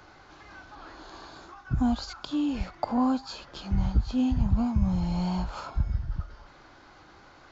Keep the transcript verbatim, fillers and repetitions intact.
морские котики на день вэ эм эф